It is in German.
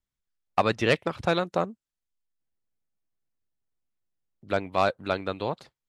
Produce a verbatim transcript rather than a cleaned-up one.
Aber direkt nach Thailand dann? Wie lang war, wie lang dann dort?